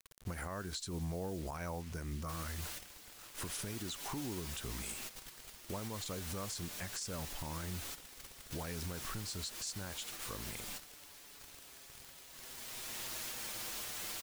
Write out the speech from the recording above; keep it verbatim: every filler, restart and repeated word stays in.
My heart is still more wild than thine, for fate is cruel unto me. Why must I thus in exile pine? Why is my princess snatched from me?